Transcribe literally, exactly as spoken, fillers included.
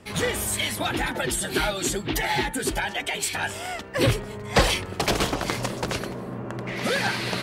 This is what happens to those who dare to stand against us!